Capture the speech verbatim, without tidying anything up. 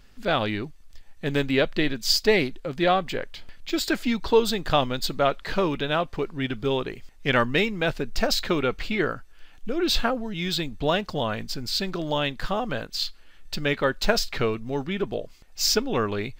value, and then the updated state of the object. Just a few closing comments about code and output readability. In our main method test code up here, notice how we're using blank lines and single line comments to make our test code more readable. Similarly,